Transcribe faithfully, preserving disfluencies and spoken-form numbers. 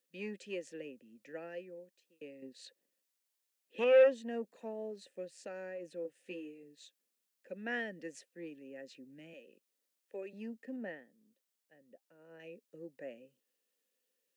Beauteous lady, dry your tears. Here's no cause for sighs or fears. Command as freely as you may, for you command, and I obey.